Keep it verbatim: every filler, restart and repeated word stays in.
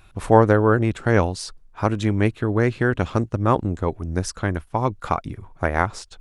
Before there were any trails, how did you make your way here to hunt the mountain goat when this kind of fog caught you? I asked.